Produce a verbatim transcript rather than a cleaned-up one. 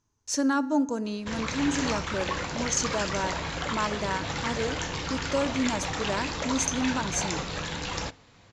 सोनाब बंग'नि मोनथाम जिल्लाफोर मुर्शिदाबाद, मालदा आरो उत्तर दिनाजपुरा मुस्लिम बांसिन।